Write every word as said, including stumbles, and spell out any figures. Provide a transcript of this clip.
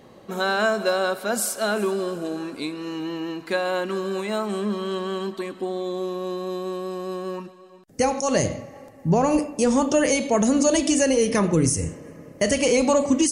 هذا فاسألوهم إن كانوا ينطقون. তেওঁ ক'লে বৰং ইহঁতৰ এই প্ৰধানজনে কি জানি এই কাম কৰিছে, এতেকে এইবোৰক সুধি